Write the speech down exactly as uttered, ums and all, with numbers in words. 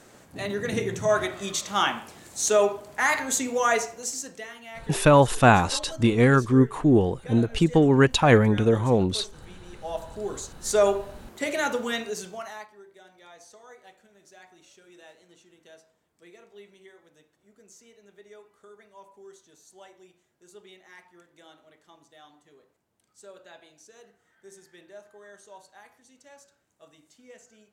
and you're going to hit your target each time. So, accuracy-wise, this is a dang accurate... It fell fast, the air grew cool, and the people were retiring to their homes. Off course. So, taking out the wind, this is one accurate gun, guys. Sorry I couldn't exactly show you that in the shooting test, but you got to believe me here. With the, you can see it in the video, curving off course just slightly. This will be an accurate gun when it comes down to it. So, with that being said, this has been Deathcore Airsoft's accuracy test of the T S D